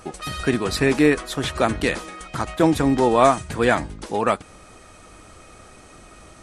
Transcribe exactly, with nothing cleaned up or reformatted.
그리고 세계 소식과 함께 각종 정보와 교양, 오락,